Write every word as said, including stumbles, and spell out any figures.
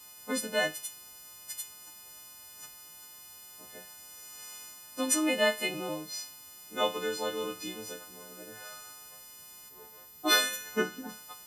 Where's the bed? Okay. Don't tell me that thing moves. No, but there's like little demons that come over there.